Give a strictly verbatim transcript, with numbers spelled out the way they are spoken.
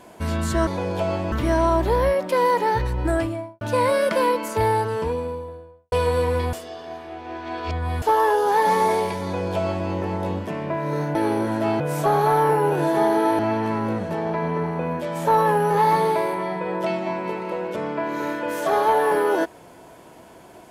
저 별을 따라 너에게 갈 테니 Far away, far away, far away, far away.